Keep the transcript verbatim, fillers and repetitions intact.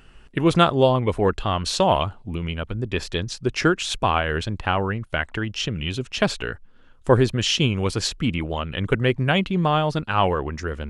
It was not long before Tom saw, looming up in the distance, the church spires and towering factory chimneys of Chester, for his machine was a speedy one and could make ninety miles an hour when driven.